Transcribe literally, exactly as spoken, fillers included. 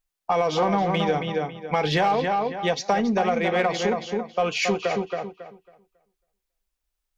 a la zona humida, marjal i estany de la ribera sud del Xúquer.